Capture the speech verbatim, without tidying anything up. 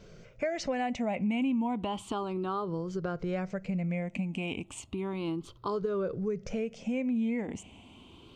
Harris went on to write many more best-selling novels about the African-American gay experience, although it would take him years.